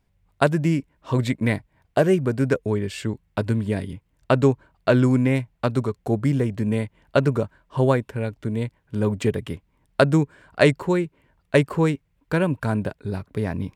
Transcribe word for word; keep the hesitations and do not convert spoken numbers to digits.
ꯑꯗꯨꯗꯤ ꯍꯧꯖꯤꯛꯅꯦ ꯑꯔꯩꯕꯗꯨꯗ ꯑꯣꯏꯔꯁꯨ ꯑꯗꯨꯝ ꯌꯥꯏꯌꯦ ꯑꯗꯣ ꯑꯂꯨꯅꯦ ꯑꯗꯨꯒ ꯀꯣꯕꯤ ꯂꯩꯗꯨꯅꯦ ꯑꯗꯨꯒ ꯍꯋꯥꯏ ꯊꯔꯥꯛꯇꯨꯅꯦ ꯂꯧꯖꯔꯒꯦ ꯑꯗꯨ ꯑꯩꯈꯣꯏ ꯑꯩꯈꯣꯏ ꯀꯔꯝꯀꯥꯟꯗ ꯂꯥꯛꯄ ꯌꯥꯅꯤ꯫